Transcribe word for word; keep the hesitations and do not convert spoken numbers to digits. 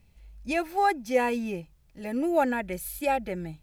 Yevuwo dzea ye le nuwɔna ɖe sia ɖe me.